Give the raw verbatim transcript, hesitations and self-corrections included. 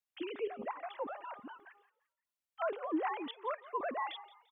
Kézilabdára fogadalmak. Az online sportfogadást